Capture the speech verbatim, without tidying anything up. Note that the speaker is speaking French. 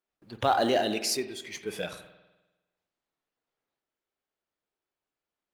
De pas aller à l'excès de ce que je peux faire.